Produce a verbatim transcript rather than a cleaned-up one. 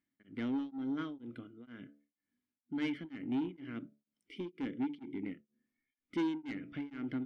เดี๋ยวเรามาเล่ากันก่อนว่าในขณะนี้นะครับที่เกิดวิกฤตอยู่เนี่ยจีนเนี่ยพยายามทำ